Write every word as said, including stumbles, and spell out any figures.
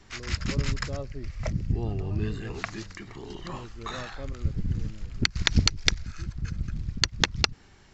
Wow, amazing, beautiful rock.